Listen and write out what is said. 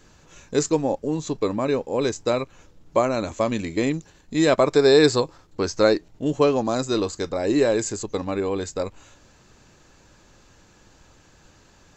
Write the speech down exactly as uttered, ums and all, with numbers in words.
Es como un Super Mario All Star para la Family Game. Y aparte de eso, pues trae un juego más de los que traía ese Super Mario All Star